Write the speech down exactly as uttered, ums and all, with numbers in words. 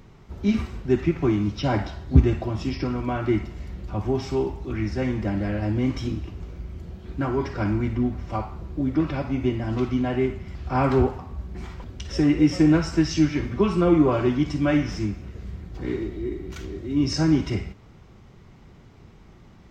if the people in charge with a constitutional mandate have also resigned and are lamenting, now what can we do? For, we don't have even an ordinary arrow. So it's a nasty situation, because now you are legitimizing uh, insanity.